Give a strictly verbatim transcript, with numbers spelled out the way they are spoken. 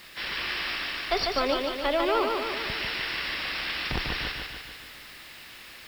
That's funny. I don't know.